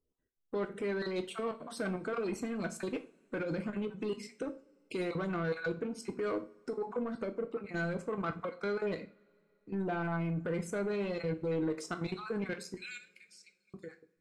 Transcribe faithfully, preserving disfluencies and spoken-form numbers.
Porque de hecho, o sea, nunca lo dicen en la serie, pero dejan implícito que, bueno, él al principio tuvo como esta oportunidad de formar parte de la empresa de, del ex amigo de universidad, que sí,